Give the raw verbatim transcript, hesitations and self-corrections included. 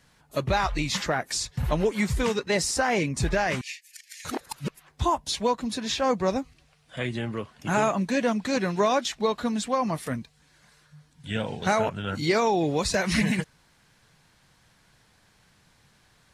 about these tracks and what you feel that they're saying today. Pops, welcome to the show, brother. How you doing, bro? You uh, I'm good, I'm good. And Raj, welcome as well, my friend. Yo, what's How, happening, man? Yo, what's happening?